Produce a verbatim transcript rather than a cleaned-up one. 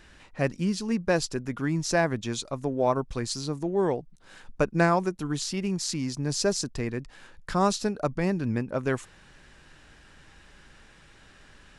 had easily bested the green savages of the water places of the world, but now that the receding seas necessitated constant abandonment of their